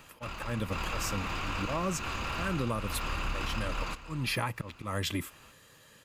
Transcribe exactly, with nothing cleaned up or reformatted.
what kind of a person he was, and a lot of speculation now, but unshackled largely